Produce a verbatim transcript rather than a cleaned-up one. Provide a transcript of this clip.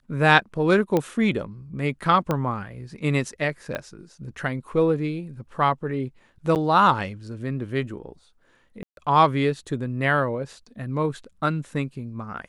that political freedom may compromise in its excesses the tranquility, the property, the lives of individuals is obvious to the narrowest and most unthinking mind.